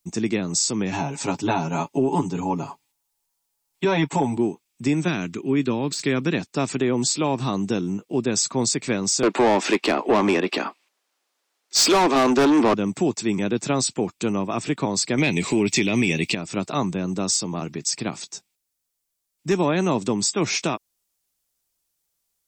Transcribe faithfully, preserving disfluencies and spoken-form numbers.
intelligens som är här för att lära och underhålla. Jag är Pongo, din värd, och idag ska jag berätta för dig om slavhandeln och dess konsekvenser på Afrika och Amerika. Slavhandeln var den påtvingade transporten av afrikanska människor till Amerika för att användas som arbetskraft. Det var en av de största